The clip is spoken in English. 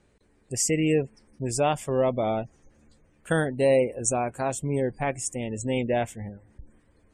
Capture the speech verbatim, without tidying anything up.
The city of Muzaffarabad, current-day Azad Kashmir, Pakistan, is named after him.